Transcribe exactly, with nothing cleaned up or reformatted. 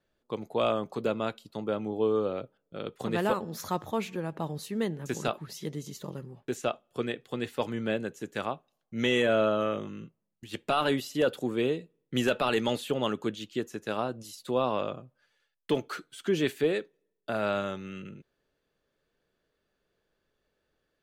Comme quoi, un Kodama qui tombait amoureux euh, euh, prenait... Ah bah là, forme... on se rapproche de l'apparence humaine, là, c'est pour ça. Le coup, s'il y a des histoires d'amour. C'est ça, prenait, prenait forme humaine, et cetera. Mais euh, j'ai pas réussi à trouver, mis à part les mentions dans le Kojiki, et cetera, d'histoire. Euh... Donc, ce que j'ai fait... Euh...